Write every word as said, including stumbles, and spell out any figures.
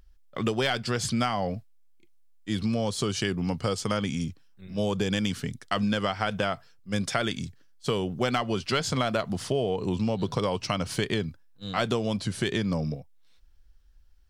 the way I dress now is more associated with my personality mm. more than anything. I've never had that mentality. So when I was dressing like that before, it was more because I was trying to fit in. Mm. I don't want to fit in no more.